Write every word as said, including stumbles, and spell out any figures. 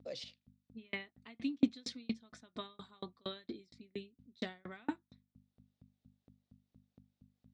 Gosh. Yeah, I think it just really talks about how God is really Jireh.